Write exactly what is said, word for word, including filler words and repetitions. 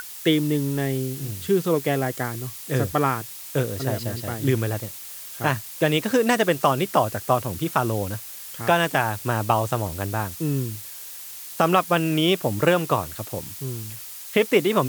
ธีมนึงในชื่อสโลแกนรายการเนาะสัตว์ประหลาดเออใช่ๆๆลืมไปแล้วเนี่ยอ่ะตอนนี้ก็คือน่าจะเป็นตอนที่ต่อจากตอนของพี่ฟาโลนะก็น่าจะมาเบาสมองกันบ้างอืมสำหรับวันนี้ผมเริ่มก่อนครับผมคลิปติดที่ผม